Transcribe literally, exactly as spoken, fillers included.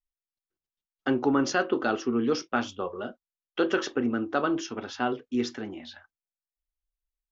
En començar a tocar el sorollós pas doble, tots experimentaven sobresalt i estranyesa.